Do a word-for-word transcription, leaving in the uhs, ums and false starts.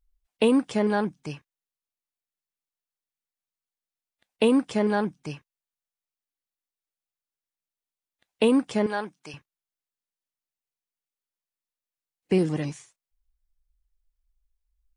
Einkennandi. Einkennandi. Einkennandi. Bifreið.